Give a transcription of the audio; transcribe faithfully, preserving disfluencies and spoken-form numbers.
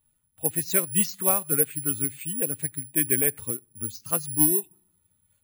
professeur d'histoire de la philosophie à la faculté des lettres de Strasbourg,